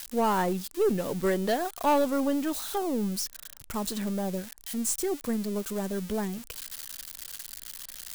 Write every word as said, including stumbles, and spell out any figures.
"Why, you know Brenda, Oliver Wendell Holmes," prompted her mother, and still Brenda looked rather blank.